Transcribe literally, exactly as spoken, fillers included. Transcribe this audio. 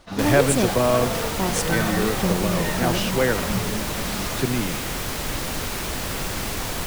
The heavens above and the earth below. Now swear to me